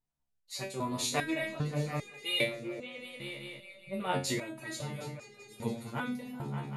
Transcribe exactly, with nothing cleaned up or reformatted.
社長の下ぐらいまで上がって、で、まあ違う会社に行こうかなみたいな。